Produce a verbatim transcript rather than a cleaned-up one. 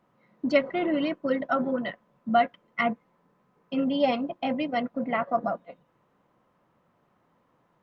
Jeffrey really pulled a boner, but at, in the end everyone could laugh about it.